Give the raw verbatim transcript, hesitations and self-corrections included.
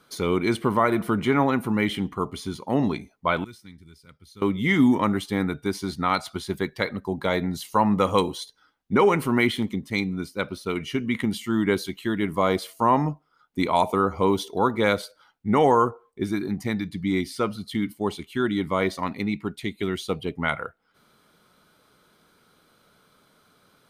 episode is provided for general information purposes only. By listening to this episode, you understand that this is not specific technical guidance from the host. No information contained in this episode should be construed as security advice from the author, host, or guest, nor is it intended to be a substitute for security advice on any particular subject matter.